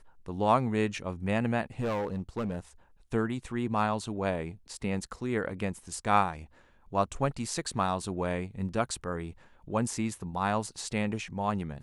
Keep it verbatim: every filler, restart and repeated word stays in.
the long ridge of Manomet Hill in Plymouth, thirty-three miles away, stands clear against the sky, while twenty-six miles away in Duxbury one sees the Miles Standish Monument.